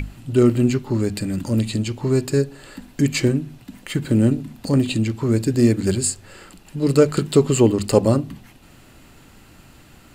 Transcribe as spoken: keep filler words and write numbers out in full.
dördüncü kuvvetinin on ikinci kuvveti, üçün küpünün on ikinci kuvveti diyebiliriz. Burada kırk dokuz olur taban.